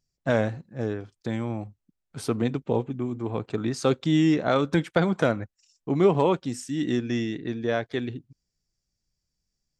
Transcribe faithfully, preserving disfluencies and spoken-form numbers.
É, é, eu tenho. Eu sou bem do pop do, do rock ali, só que aí eu tenho que te perguntar, né? O meu rock em si, ele, ele é aquele.